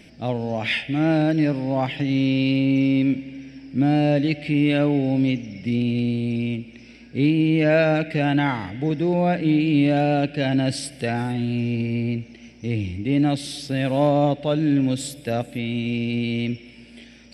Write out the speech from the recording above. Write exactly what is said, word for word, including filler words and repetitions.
الرحمن الرحيم مالك يوم الدين إياك نعبد وإياك نستعين اهدنا الصراط المستقيم